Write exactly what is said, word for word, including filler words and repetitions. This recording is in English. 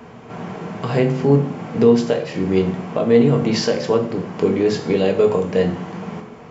A handful those types remain, but many of these sites want to produce reliable content.